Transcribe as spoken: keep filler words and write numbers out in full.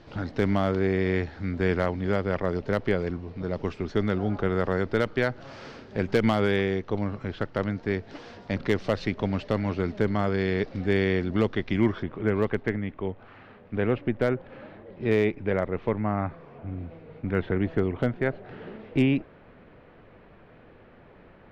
el tema de, de la unidad de radioterapia, del, de la construcción del búnker de radioterapia, el tema de cómo exactamente en qué fase y cómo estamos del tema de, del bloque quirúrgico, del bloque técnico del hospital, eh, de la reforma del servicio de urgencias y